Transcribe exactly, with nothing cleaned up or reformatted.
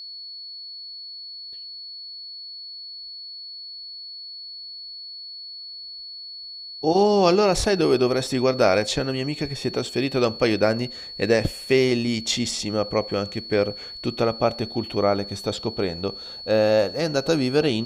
Oh, allora sai dove dovresti guardare? C'è una mia amica che si è trasferita da un paio d'anni ed è felicissima proprio anche per tutta la parte culturale che sta scoprendo. Eh, è andata a vivere in